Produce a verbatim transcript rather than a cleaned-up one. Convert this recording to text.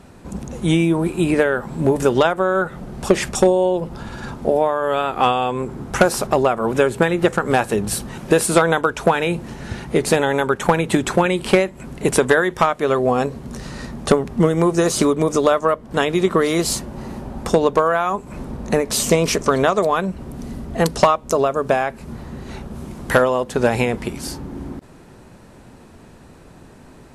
You either move the lever, push pull, or uh, um, press a lever. There's many different methods. This is our number twenty. It's in our number twenty-two twenty kit. It's a very popular one. To remove this, you would move the lever up ninety degrees, pull the burr out, and exchange it for another one, and plop the lever back parallel to the handpiece.